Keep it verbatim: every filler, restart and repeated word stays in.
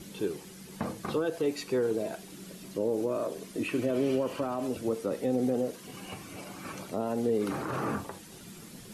too. So that takes care of that. So uh, you shouldn't have any more problems with the intermittent on the